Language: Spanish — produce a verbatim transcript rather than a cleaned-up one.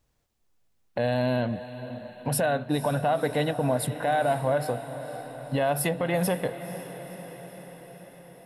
Eh, o sea, de cuando estaba pequeño, como de sus caras o eso. Ya sí experiencias que,